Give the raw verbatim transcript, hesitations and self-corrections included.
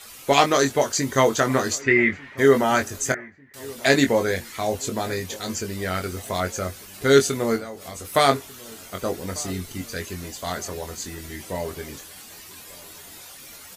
But I'm not his boxing coach, I'm not his team. Who am I to tell anybody how to manage Anthony Yarde as a fighter? Personally, though, as a fan, I don't want to see him keep taking these fights. I want to see him move forward in his